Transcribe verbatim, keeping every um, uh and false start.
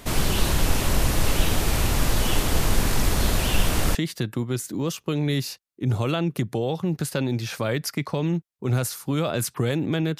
Geschichte. Du bist ursprünglich in Holland geboren, bist dann in die Schweiz gekommen und hast früher als Brandmanager